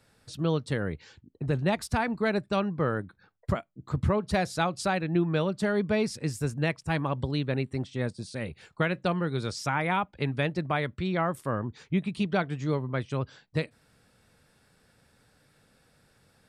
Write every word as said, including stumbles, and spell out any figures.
military. The next time Greta Thunberg pro protests outside a new military base is the next time I'll believe anything she has to say. Greta Thunberg is a psyop invented by a P R firm. You can keep Doctor Drew over my shoulder. They